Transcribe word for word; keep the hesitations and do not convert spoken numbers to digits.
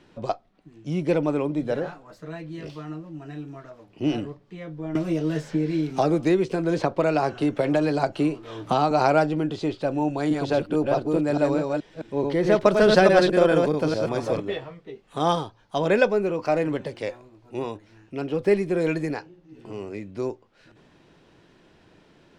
ಹಬ್ಬ ಈ ಗ್ರಾಮದಲ್ಲಿ ಒಂದಿದ್ದಾರೆ. ಹೊಸರಾಗಿ ಹಬ್ಬ ಅನ್ನೋದು ಮನೇಲಿ ಮಾಡೋದು, ರೊಟ್ಟಿ ಹಬ್ಬ ಅನ್ನೋದು ಎಲ್ಲ ಸೇರಿ ಅದು ದೇವಸ್ಥಾನದಲ್ಲಿ ಸಪ್ಪರೆಲ್ಲ ಹಾಕಿ ಪೆಂಡಲೆಲ್ಲ ಹಾಕಿ ಆಗ ಅರೇಂಜ್ಮೆಂಟ್ ಸಿಸ್ಟಮು ಮೈ ಶರ್ಟು ಪರ್ತೊಂದೆಲ್ಲ ಕೇಶವ ಮೈಸೂರು ಹಾಂ ಅವರೆಲ್ಲ ಬಂದರು ಕಾರೇನ ಬೆಟ್ಟಕ್ಕೆ. ಹ್ಞೂ ನನ್ನ ಜೊತೇಲಿದ್ದರು ಎರಡು ದಿನ ಹ್ಞೂ ಇದ್ದು